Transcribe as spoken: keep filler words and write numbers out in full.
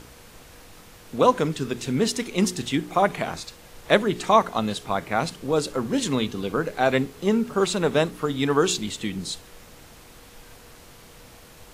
Welcome to the Thomistic Institute podcast. Every talk on this podcast was originally delivered at an in-person event for university students.